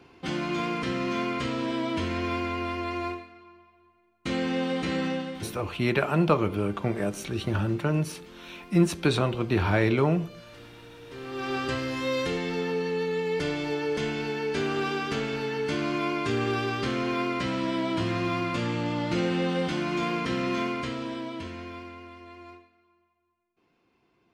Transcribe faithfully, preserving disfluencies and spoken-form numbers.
Ist auch jede andere Wirkung ärztlichen Handelns, insbesondere die Heilung,